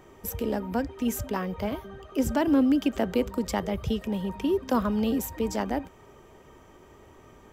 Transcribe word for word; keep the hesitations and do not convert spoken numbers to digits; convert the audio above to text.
इसके लगभग तीस प्लांट हैं। इस बार मम्मी की तबीयत कुछ ज़्यादा ठीक नहीं थी तो हमने इस पे ज़्यादा